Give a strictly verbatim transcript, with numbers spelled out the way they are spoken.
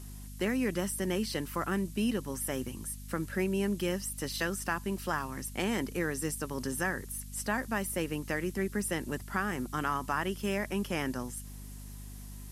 They're your destination for unbeatable savings, from premium gifts to show-stopping flowers and irresistible desserts. Start by saving thirty-three percent with Prime on all body care and candles.